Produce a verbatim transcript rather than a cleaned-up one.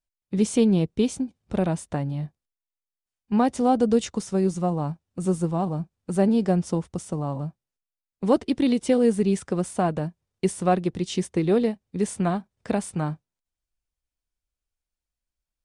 Весенняя песнь прорастания. Мать Лада дочку свою звала, зазывала, за ней гонцов посылала. Вот и прилетела из ирийского сада, из сварги пречистой Лёли, весна, красна.